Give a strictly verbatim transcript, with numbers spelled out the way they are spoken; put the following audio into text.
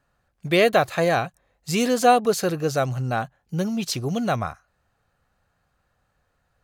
बे दाथाया जि रोजा बोसोर गोजाम होनना नों मिथिगौमोन नामा?